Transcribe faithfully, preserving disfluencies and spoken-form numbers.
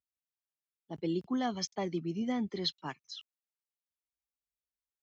La pel·lícula va estar dividida en tres parts.